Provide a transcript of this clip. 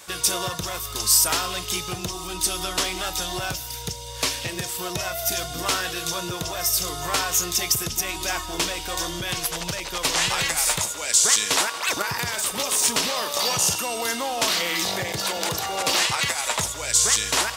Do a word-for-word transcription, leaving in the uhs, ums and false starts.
Until our breath goes silent, keep it moving till there ain't nothing left. And if we're left here blinded when the west horizon takes the day back, we'll make our amends, we'll make our amends. I got a question. I ask, what's your work? What's going on? Anything going wrong? I got a question.